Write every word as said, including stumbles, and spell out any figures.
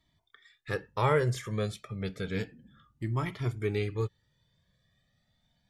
Had our instruments permitted it, we might have been able